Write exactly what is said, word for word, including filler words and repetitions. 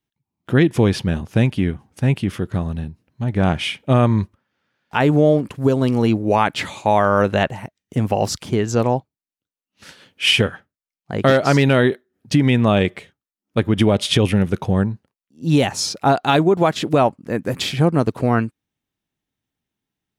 Great voicemail. Thank you. Thank you for calling in. My gosh. Um, I won't willingly watch horror that ha- involves kids at all. Sure. Like, or, I mean, are, do you mean like, like, would you watch Children of the Corn? Yes. Uh, I would watch, well, uh, Children of the Corn,